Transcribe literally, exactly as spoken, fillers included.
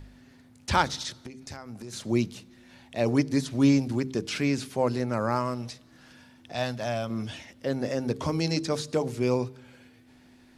touched big time this week uh, with this wind, with the trees falling around. And um, in, in the community of Stokeville,